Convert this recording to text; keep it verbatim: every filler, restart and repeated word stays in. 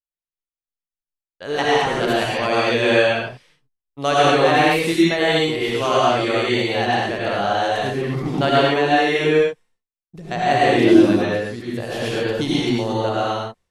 Lehet, hogy nagyon jó egészítmény, és valami a végén lehet talán nagyon jól elérő, de elég, hogy ez vicces, hogy így mondaná.